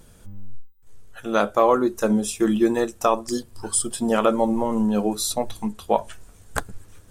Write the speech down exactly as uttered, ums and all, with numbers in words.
La parole est à Monsieur Lionel Tardy, pour soutenir l'amendement numéro cent trente-trois.